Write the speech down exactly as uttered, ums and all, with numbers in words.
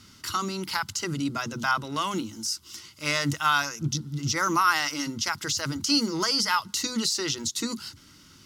coming captivity by the Babylonians. And uh, Jeremiah in chapter seventeen lays out two decisions, two